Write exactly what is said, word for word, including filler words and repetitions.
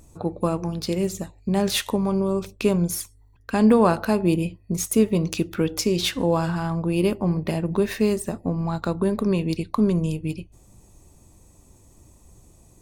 gwa Bungereza Welsh Commonwealth Games kandi owakabiri ni Stephen Kiprotich owahangwire omudaari gw'efeeza omu mwaka gw'enkumi ibiri ikumi n'ibiri.